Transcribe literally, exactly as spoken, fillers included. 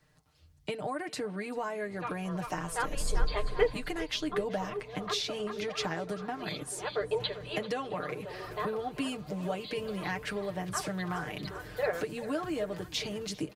In order to rewire your brain the fastest, you can actually go back and change your childhood memories. And don't worry, we won't be wiping the actual events from your mind, but you will be able to change the